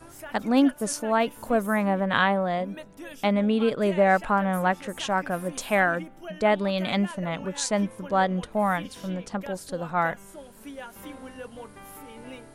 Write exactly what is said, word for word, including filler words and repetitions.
At length, a slight quivering of an eyelid, and immediately thereupon an electric shock of a terror, deadly and infinite, which sends the blood in torrents from the temples to the heart.